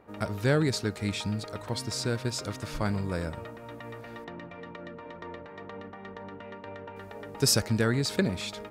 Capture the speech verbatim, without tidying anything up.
at various locations across the surface of the final layer. The secondary is finished.